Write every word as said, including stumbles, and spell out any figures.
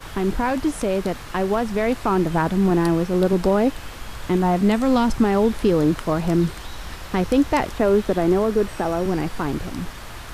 I'm proud to say that I was very fond of Adam when I was a little boy, and I have never lost my old feeling for him. I think that shows that I know a good fellow when I find him.